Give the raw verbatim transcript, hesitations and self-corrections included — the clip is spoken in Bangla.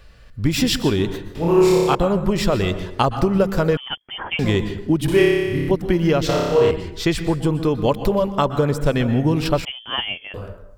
বিশেষ করে পনেরোশো আটানব্বই সালে আবদুল্লাহ খানের সঙ্গে উজবেক বিপদ পেরিয়ে আসার পরে শেষ পর্যন্ত বর্তমান আফগানিস্তানে মুঘল শাসন।